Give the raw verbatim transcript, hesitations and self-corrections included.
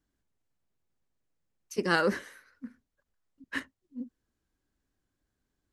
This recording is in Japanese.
違う。